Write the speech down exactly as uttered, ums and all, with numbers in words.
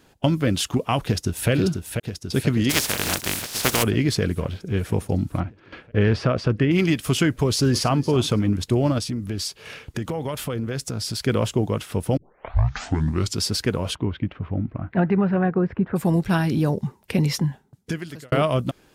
Omvendt skulle afkastet falde, så kan vi ikke så går det ikke særlig godt øh, for formuepleje. Øh, så, så det er egentlig et forsøg på at sidde i samme båd som investorerne og sige, hvis det går godt for investorer, så skal det også gå godt for formuepleje. For investorer, så skal det også gå skidt for formuepleje. Og det må så være gået skidt for formuepleje i år, Kennison. Det vil det gøre, og